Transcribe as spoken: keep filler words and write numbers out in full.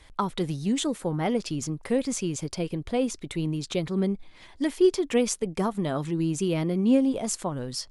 After the usual formalities and courtesies had taken place between these gentlemen, Lafitte addressed the governor of Louisiana nearly as follows.